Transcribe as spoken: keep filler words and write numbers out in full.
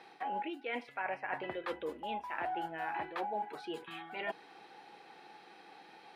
ingredients para sa ating lulutuin sa ating uh, adobong pusit. Meron